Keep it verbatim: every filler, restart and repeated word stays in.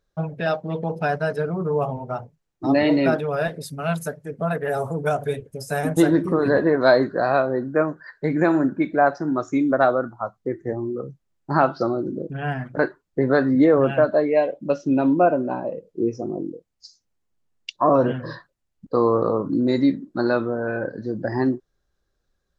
उनके आप लोग को फायदा जरूर हुआ होगा। आप नहीं लोग का नहीं। जो है स्मरण शक्ति बढ़ गया होगा, फिर तो सहन शक्ति बिल्कुल, भी। अरे भाई साहब एकदम एकदम उनकी क्लास में मशीन बराबर भागते थे हम लोग, आप समझ लो। हाँ बस बस ये होता हाँ था यार, बस नंबर ना आए, ये समझ लो। और हाँ तो मेरी मतलब अ, जो बहन